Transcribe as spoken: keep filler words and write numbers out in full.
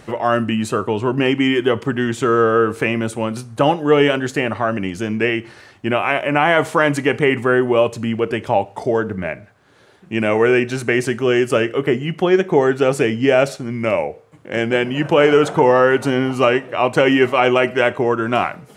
R and B circles where maybe the producer or famous ones don't really understand harmonies, and they, you know, I, and I have friends that get paid very well to be what they call chord men, you know, where they just basically, it's like, okay, you play the chords, they'll say yes and no, and then you play those chords, and it's like, I'll tell you if I like that chord or not.